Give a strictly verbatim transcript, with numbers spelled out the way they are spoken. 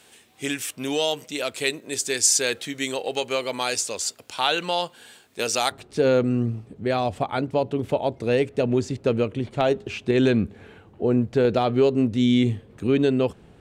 hilft nur die Erkenntnis des äh, Tübinger Oberbürgermeisters Palmer, der sagt, ähm, wer Verantwortung vor Ort trägt, der muss sich der Wirklichkeit stellen. Und äh, da würden die Grünen noch